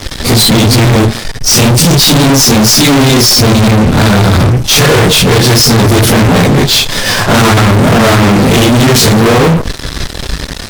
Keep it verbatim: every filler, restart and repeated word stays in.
because we do same teachings, same series, same uh, church, but just in a different language. Um, around eight years ago,